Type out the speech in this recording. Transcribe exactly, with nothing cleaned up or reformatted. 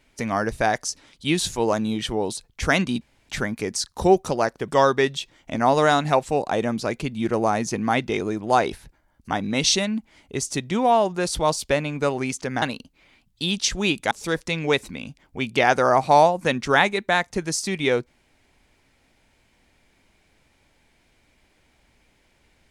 artifacts, useful unusuals, trendy trinkets, cool collective garbage, and all-around helpful items I could utilize in my daily life. My mission is to do all of this while spending the least amount of money. Each week, I'm thrifting with me. We gather a haul, then drag it back to the studio